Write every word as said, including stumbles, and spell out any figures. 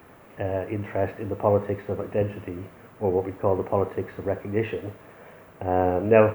uh, interest in the politics of identity, or what we call the politics of recognition. Um, now,